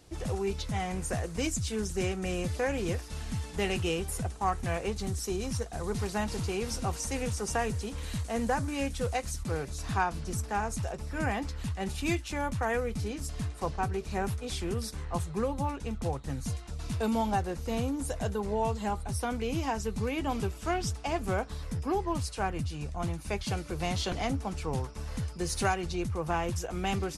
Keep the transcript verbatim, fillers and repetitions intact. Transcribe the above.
which ends this Tuesday, May thirtieth. Delegates, partner agencies, representatives of civil society, and W H O experts have discussed current and future priorities for public health issues of global importance. Among other things, the World Health Assembly has agreed on the first ever global strategy on infection prevention and control. The strategy provides member